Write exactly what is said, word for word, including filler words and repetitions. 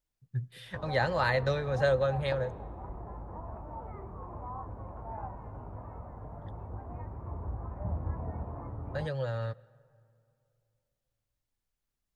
Ông giỡn hoài tôi mà sao được con heo được. Nói chung là